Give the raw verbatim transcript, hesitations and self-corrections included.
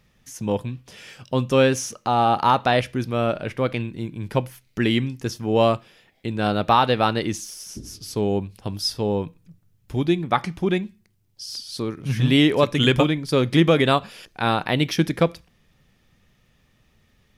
zu machen. Und da ist äh, ein Beispiel, das mir stark in, in, in den Kopf blieb, das war in einer Badewanne ist so, haben so Pudding, Wackelpudding, so mhm. Gelee-artigen so Pudding, so Glibber, genau, äh, eingeschüttet gehabt.